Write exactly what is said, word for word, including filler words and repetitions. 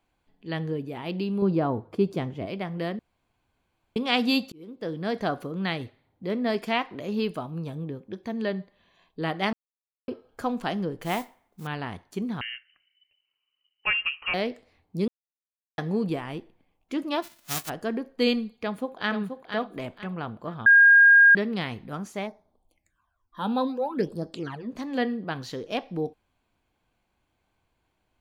là người dạy đi mua dầu khi chàng rể đang đến. Những ai di chuyển từ nơi thờ phượng này đến nơi khác để hy vọng nhận được Đức Thánh Linh là đang không phải người khác mà là chính họ. Thế, những người ngu dại, trước nhất họ phải có đức tin trong phúc âm tốt đẹp trong lòng của họ đến ngày đoán xét. Họ mong muốn được nhận lãnh Thánh Linh bằng sự ép buộc.